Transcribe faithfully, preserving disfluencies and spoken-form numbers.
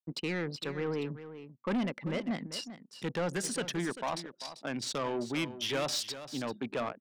tears to really put in a commitment. It does. This is a two-year process, and so we've just, you know, begun.